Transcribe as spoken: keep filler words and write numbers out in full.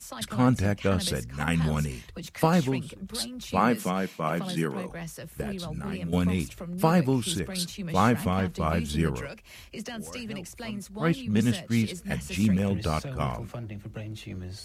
Contact us at nine one eight, five oh six, five five five zero. That's nine one eight, five oh six, five five five zero. His dad Stephen explains why Christ Ministries at gmail dot com.